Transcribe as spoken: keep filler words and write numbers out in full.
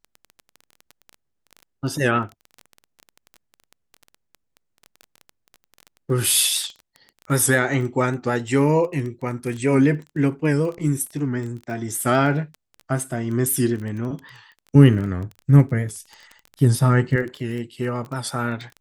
O sea, ush, o sea, en cuanto a yo, en cuanto yo le, lo puedo instrumentalizar, hasta ahí me sirve, ¿no? Uy, no, no, no, pues, quién sabe qué, qué, qué va a pasar